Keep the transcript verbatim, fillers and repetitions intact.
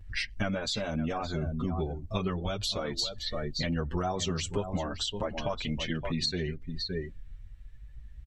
M S N, Yahoo, Google, other websites, and your browser's bookmarks by talking to your P C.